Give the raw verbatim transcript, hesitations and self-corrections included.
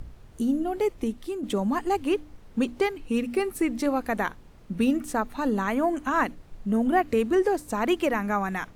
ᱤᱧ ᱱᱚᱰᱮ ᱛᱤᱠᱤᱱ ᱡᱚᱢᱟᱜ ᱞᱟᱹᱜᱤᱫ ᱢᱤᱫᱴᱟᱝ ᱦᱤᱨᱠᱟᱹᱧ ᱥᱤᱨᱡᱟᱹᱣ ᱟᱠᱟᱫᱟ ᱾ ᱵᱤᱱ ᱥᱟᱯᱷᱟ ᱞᱟᱭᱚᱝ ᱟᱨ ᱱᱳᱝᱨᱟ ᱴᱮᱵᱤᱞ ᱫᱚ ᱥᱟᱹᱨᱤᱜᱮ ᱨᱟᱸᱜᱟᱣᱟᱱᱟᱜ ᱾